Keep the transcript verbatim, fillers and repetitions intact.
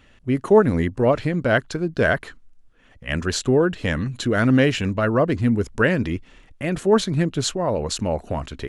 We accordingly brought him back to the deck, and restored him to animation by rubbing him with brandy and forcing him to swallow a small quantity.